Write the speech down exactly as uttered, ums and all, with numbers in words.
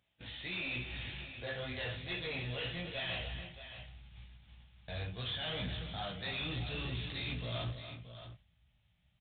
See that we are sleeping, wasting time. Uh, Goswamis, uh, they used to sleep uh,